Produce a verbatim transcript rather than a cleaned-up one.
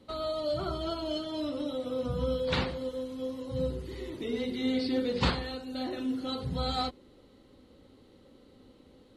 يجي شبه جنة مخضب